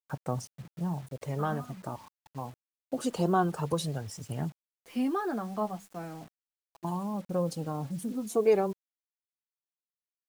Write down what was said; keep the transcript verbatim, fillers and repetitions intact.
갔다 왔었거든요. 대만을 아. 갔다 왔어요. 혹시 대만 가보신 적 있으세요? 대만은 안 가봤어요. 아, 그럼 제가 소개를 한번